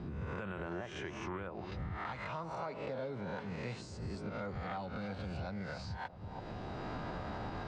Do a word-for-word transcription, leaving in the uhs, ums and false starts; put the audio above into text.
than an electric drill. I can't quite get over that this is the boat that Alberta was lending us.